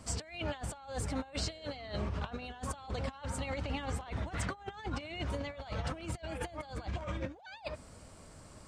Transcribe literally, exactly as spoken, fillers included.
street and I saw this commotion, and I mean, I saw the cops and everything, and I was like, what's going on, dudes? And they were like, twenty-seven cents. I was like, what?